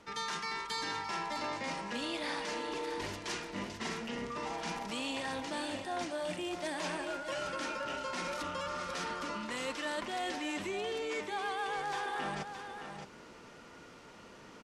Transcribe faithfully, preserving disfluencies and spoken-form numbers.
Mira, mi alma dolorida, negra de mi vida.